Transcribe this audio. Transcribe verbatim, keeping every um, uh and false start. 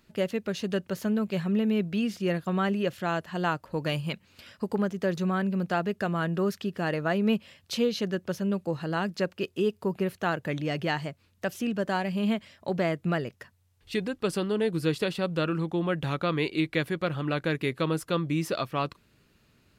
Cafe पर शिद्दत पसंदों के हमले में बीस यरगमाली अफराद हलाक हो गए हैं। हुकूमती तर्जुमान के मुताबिक कमांडोज की कार्रवाई में छह शिद्दत पसंदों को हलाक जबकि एक को गिरफ्तार कर लिया गया है। तफसील बता रहे हैं उबैद मलिक। शिद्दत पसंदों ने गुज़श्ता शब दारुल हुकूमत ढाका में एक कैफे पर हमला करके कम अज कम बीस अफराद